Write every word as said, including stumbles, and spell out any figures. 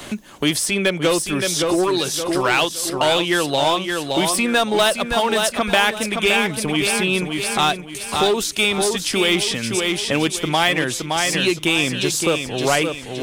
We've seen them go through scoreless droughts all year long. We've seen them let opponents come back into games, and we've seen uh, close game situations in which the Miners see a game just slip right